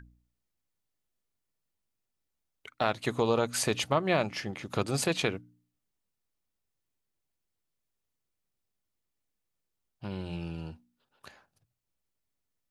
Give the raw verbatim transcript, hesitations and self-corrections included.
Erkek olarak seçmem yani, çünkü kadın seçerim. Hmm.